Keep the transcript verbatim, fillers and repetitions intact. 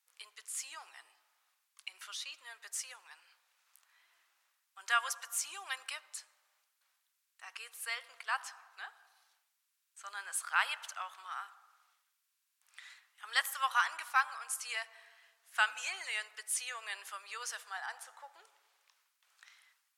in Beziehungen, in verschiedenen Beziehungen. Und da, wo es Beziehungen gibt, da geht es selten glatt, ne? Sondern es reibt auch mal. Wir haben letzte Woche angefangen, uns die Familienbeziehungen vom Josef mal anzugucken.